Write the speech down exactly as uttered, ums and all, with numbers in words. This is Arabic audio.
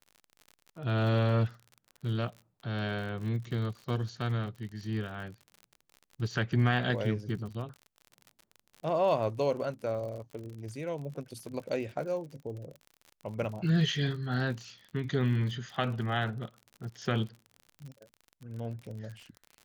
آه لا. آه ممكن اختار سنة في جزيرة عادي، بس اكيد معايا اكل كويس وكده جدا. صح. اه اه هتدور بقى انت في الجزيرة، وممكن تصطاد لك اي حاجة وتاكلها بقى. ربنا معاك. ماشي يا عم عادي، ممكن نشوف حد معانا بقى نتسلى. ممكن، ماشي.